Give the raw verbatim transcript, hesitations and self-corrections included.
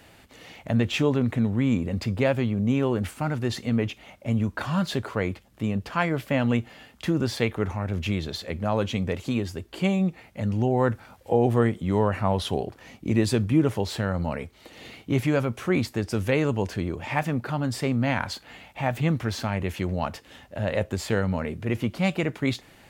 And the children can read, and together you kneel in front of this image and you consecrate the entire family to the Sacred Heart of Jesus, acknowledging that He is the King and Lord over your household. It is a beautiful ceremony. If you have a priest that's available to you, have him come and say Mass. Have him preside if you want uh, at the ceremony. But if you can't get a priest,